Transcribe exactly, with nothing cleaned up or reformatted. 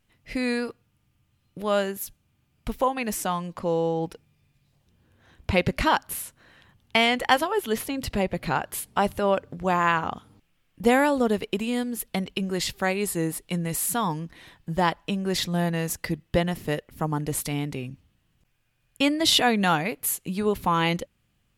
who was performing a song called Paper Cuts. And as I was listening to Paper Cuts, I thought, wow, there are a lot of idioms and English phrases in this song that English learners could benefit from understanding. In the show notes, you will find